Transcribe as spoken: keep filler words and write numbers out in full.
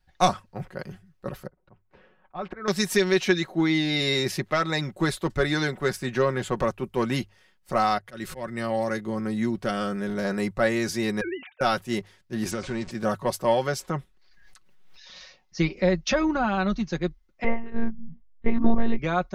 Ah, ok, perfetto. Altre notizie invece di cui si parla in questo periodo, in questi giorni, soprattutto lì fra California, Oregon, Utah, nel, nei paesi e negli stati degli Stati Uniti della costa ovest? Sì, eh, c'è una notizia che è legata